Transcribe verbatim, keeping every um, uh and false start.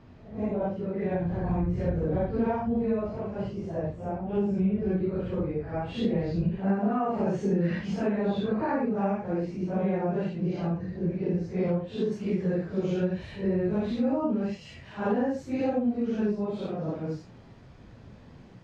tego właściwego kierownika inicjatywy, która mówi o otwartości serca, rozumieniu drugiego człowieka, przyjaźni. No to jest historia naszego kraju, tak? To jest historia lat osiemdziesiątych, kiedy wspierał wszystkich tych, którzy walczyli o wolność, ale wspierał, mówił, że jest złożony obraz.